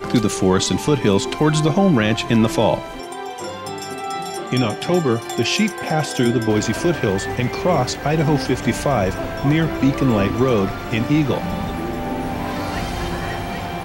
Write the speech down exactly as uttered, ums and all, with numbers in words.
through the forest and foothills towards the home ranch in the fall. In October, the sheep pass through the Boise foothills and cross Idaho fifty-five near Beacon Light Road in Eagle.